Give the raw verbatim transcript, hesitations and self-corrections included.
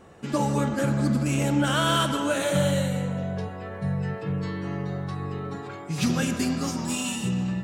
Though there could be another way, you may think of me